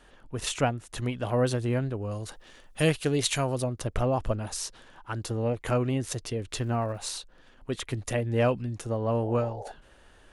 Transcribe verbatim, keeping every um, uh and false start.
with strength to meet the horrors of the underworld, Hercules travelled on to Peloponnes and to the Laconian city of Taenarus, which contained the opening to the lower world.